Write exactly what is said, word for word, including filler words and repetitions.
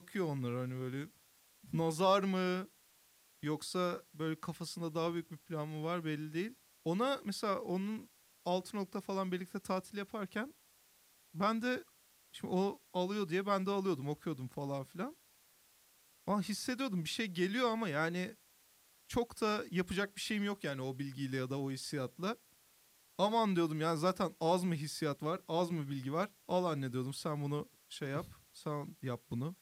bakıyor onlara hani böyle nazar mı yoksa böyle kafasında daha büyük bir plan mı var belli değil. Ona mesela onun altı nokta falan birlikte tatil yaparken ben de şimdi o alıyor diye ben de alıyordum, okuyordum falan filan. Ama hissediyordum bir şey geliyor ama yani çok da yapacak bir şeyim yok yani o bilgiyle ya da o hissiyatla. Aman diyordum yani zaten az mı hissiyat var, az mı bilgi var? Al anne diyordum sen bunu şey yap, sen yap bunu.